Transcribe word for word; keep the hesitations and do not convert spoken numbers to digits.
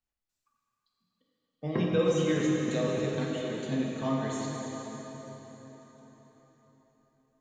Only those years that the delegate actually attended Congress